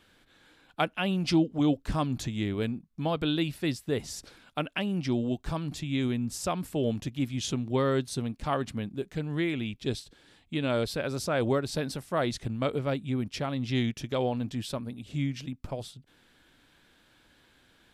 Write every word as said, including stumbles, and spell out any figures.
An angel will come to you, and my belief is this. An angel will come to you in some form to give you some words of encouragement that can really just, you know, as I say, a word, a sentence, a phrase can motivate you and challenge you to go on and do something hugely positive.